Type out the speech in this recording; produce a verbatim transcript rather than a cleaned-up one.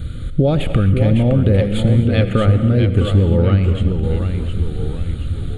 Washburn came on deck soon after I had made this little arrangement.